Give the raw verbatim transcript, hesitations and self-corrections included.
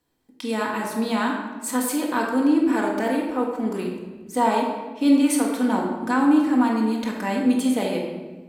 किया आजमीआ सासे आगुनि भारतारि फावखुंग्रि, जाय हिन्दी सावथुनाव गावनि खामानिनि थाखाय मिथिजायो।